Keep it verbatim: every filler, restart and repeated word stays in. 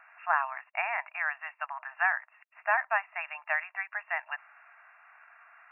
flowers, and irresistible desserts. Start by saving thirty-three percent with